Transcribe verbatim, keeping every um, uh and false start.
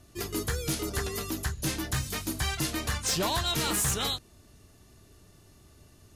Tchau na maçã.